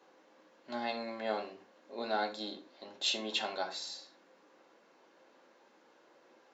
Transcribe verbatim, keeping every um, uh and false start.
Naengmyeon, Unagi and Chimichangas